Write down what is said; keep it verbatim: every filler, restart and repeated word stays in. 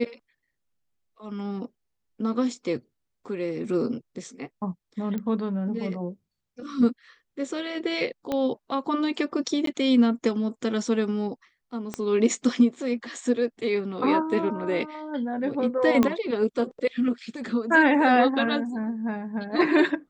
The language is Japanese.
で、あの、流してくれるんですね。あ、なるほどなるほで、ど。で、それで、こう、あ、この曲聴いてていいなって思ったら、それも、あの、そのリストに追加するっていうのをあやってるので、あ、なるもうほ一体誰ど。が歌ってるのかとかも全はいはい然わからず、はいはいはいはい。